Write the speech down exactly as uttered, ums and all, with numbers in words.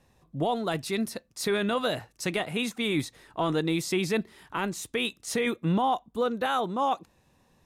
one legend to another to get his views on the new season and speak to Mark Blundell. Mark,